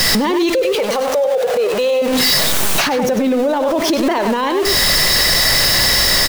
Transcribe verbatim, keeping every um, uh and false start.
แม่นี้ก็ยังเห็นทำตัวปกติดีใครจะไปรู้เราว่าเขาคิดแบบนั้น